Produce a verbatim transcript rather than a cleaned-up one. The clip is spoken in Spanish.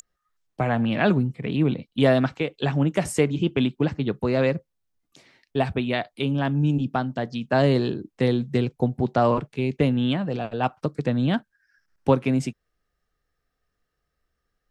para mí era algo increíble. Y además que las únicas series y películas que yo podía ver, las veía en la mini pantallita del, del, del computador que tenía, de la laptop que tenía, porque ni siquiera